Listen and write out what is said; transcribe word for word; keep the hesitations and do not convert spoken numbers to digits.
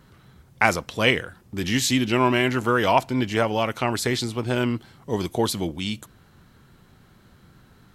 as a player? Did you see the general manager very often? Did you have a lot of conversations with him over the course of a week?